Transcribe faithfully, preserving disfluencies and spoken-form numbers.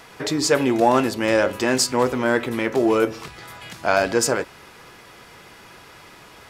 two seventy-one is made out of dense North American maple wood. Uh, it does have a